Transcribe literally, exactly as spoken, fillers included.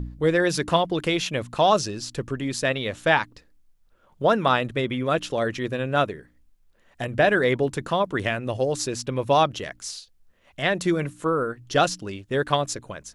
where there is a complication of causes to produce any effect. One mind may be much larger than another, and better able to comprehend the whole system of objects, and to infer justly their consequences.